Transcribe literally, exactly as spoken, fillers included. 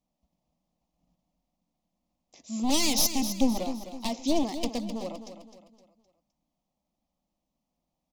Знаешь ты, дура, Афина – это город.